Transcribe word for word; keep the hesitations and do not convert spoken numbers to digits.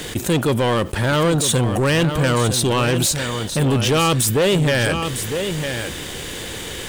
We think of our parents and grandparents' lives and the jobs they had.